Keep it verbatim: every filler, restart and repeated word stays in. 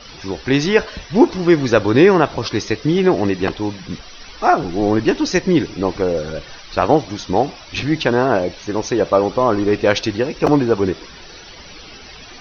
toujours plaisir. Vous pouvez vous abonner, on approche les sept mille, on est bientôt... Ah, on est bientôt sept mille, donc euh, ça avance doucement. J'ai vu qu'il y en a un euh, qui s'est lancé il n'y a pas longtemps, lui il a été acheté directement des abonnés.